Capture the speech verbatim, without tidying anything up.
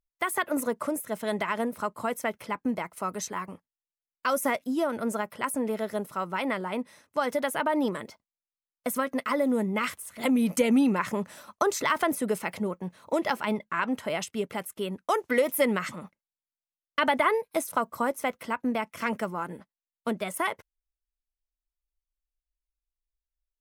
Das hat unsere Kunstreferendarin Frau Kreuzwald-Klappenberg vorgeschlagen. Außer ihr und unserer Klassenlehrerin Frau Weinerlein wollte das aber niemand. Es wollten alle nur nachts Remi-Demi machen und Schlafanzüge verknoten und auf einen Abenteuerspielplatz gehen und Blödsinn machen. Aber dann ist Frau Kreuzwald-Klappenberg krank geworden. Und deshalb